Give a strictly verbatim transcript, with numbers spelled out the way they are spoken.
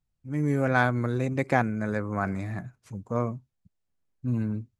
ไม่มีเวลามาเล่นด้วยกันอะไรประมาณนี้ฮะผมก็อืม